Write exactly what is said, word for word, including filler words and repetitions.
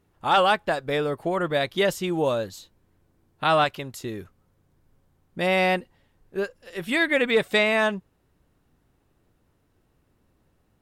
I like that Baylor quarterback. Yes, he was. I like him too. Man, if you're going to be a fan,